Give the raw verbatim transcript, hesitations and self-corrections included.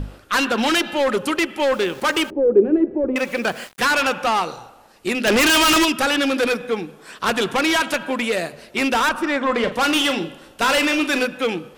அந்த முனைப்போடு துடிப்போடு படிப்போடு நினைப்போடு இருக்கின்ற காரணத்தால் இந்த நிறுவனமும் தலை நிமிர்ந்து நிற்கும். அதில் பணியாற்றக்கூடிய இந்த ஆசிரியர்களுடைய பணியும் தலை நிமிர்ந்து நிற்கும்.